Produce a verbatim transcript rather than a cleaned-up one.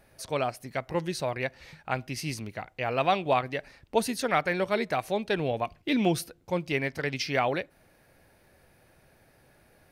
scolastica provvisoria antisismica e all'avanguardia posizionata in località Fonte Nuova. Il M U S T contiene tredici aule,